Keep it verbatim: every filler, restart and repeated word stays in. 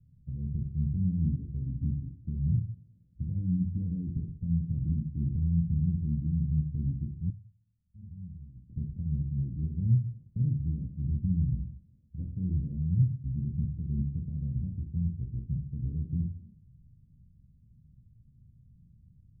Zainicjował powstanie fabryki upamiętniającej więźniów politycznych, spotkania z młodzieżą oraz wyjazdy do Wilna. Za swoją działalność dziewiętnastego listopada dwa tysiące piętnastego roku